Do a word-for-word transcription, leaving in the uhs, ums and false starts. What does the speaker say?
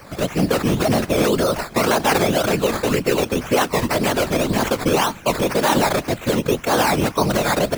Recinto Cristiano Quevedo, por la tarde los Reyes Julio y Leticia, acompañados de Ignacio Cía, ofrecerán la recepción que cada año congrega